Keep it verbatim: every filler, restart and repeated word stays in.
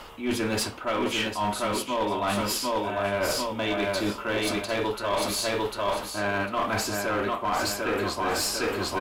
using this approach using this on approach some smaller lines, smaller lines, uh, maybe uh, to create some tabletops, tabletops, uh, not necessarily uh, not quite as thick as this.